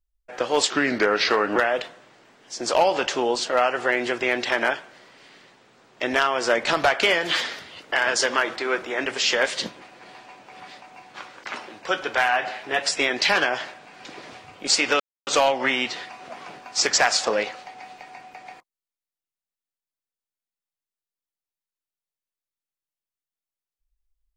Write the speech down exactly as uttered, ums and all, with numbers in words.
The whole screen there is showing red, since all the tools are out of range of the antenna. And now as I come back in, as I might do at the end of a shift, and put the bag next to the antenna, you see those all read successfully.